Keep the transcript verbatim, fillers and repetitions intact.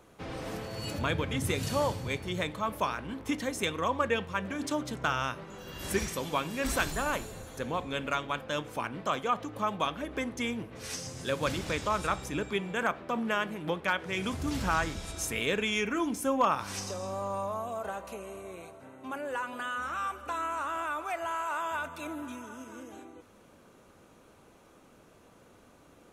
My Body เสียงโชคเวทีแห่งความฝันที่ใช้เสียงร้องมาเดิมพันด้วยโชคชะตาซึ่งสมหวังเงินสั่งได้จะมอบเงินรางวัลเติมฝันต่อยอดทุกความหวังให้เป็นจริงและวันนี้ไปต้อนรับศิลปินระดับตำนานแห่งวงการเพลงลูกทุ่งไทยเสรีรุ่งสว่างจระเข้มันหลั่งน้ำตาเวลากินเหยื่อ